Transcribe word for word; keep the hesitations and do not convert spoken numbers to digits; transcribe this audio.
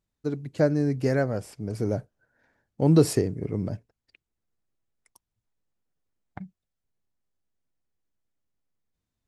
bir kendini geremezsin mesela. Onu da sevmiyorum ben.